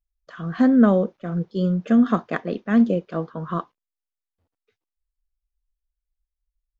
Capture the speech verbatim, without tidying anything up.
塘亨路撞見中學隔離班嘅舊同學